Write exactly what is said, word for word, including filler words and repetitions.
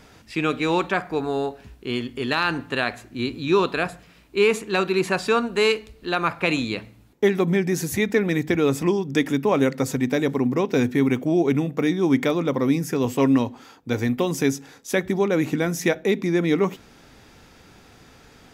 sino que otras como el, el Antrax y, y otras, es la utilización de la mascarilla. El dos mil diecisiete, el Ministerio de Salud decretó alerta sanitaria por un brote de fiebre Q en un predio ubicado en la provincia de Osorno. Desde entonces, se activó la vigilancia epidemiológica.